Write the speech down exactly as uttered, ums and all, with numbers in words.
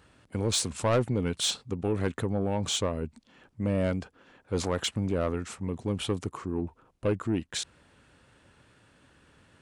In less than five minutes, the boat had come alongside, manned, as Lexman gathered from a glimpse of the crew, by Greeks.